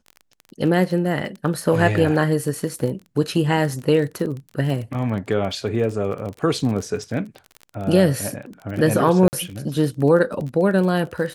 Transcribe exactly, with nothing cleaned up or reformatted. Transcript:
Imagine that. I'm so happy I'm Yeah. not his assistant, which he has there too. But hey, Oh my gosh. So he has a, a personal assistant, uh, yes, a- or an that's and a almost receptionist. just border borderline